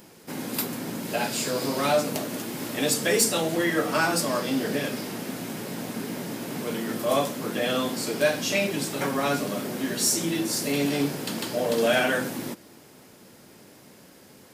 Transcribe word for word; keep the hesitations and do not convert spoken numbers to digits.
That's your horizon line. And it's based on where your eyes are in your head. Whether you're up or down, so that changes the horizon line. Whether you're seated, standing, on a ladder,